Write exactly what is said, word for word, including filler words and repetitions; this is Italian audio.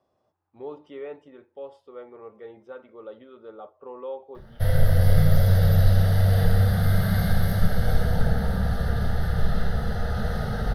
Molti eventi del posto vengono organizzati con l'aiuto della Pro Loco di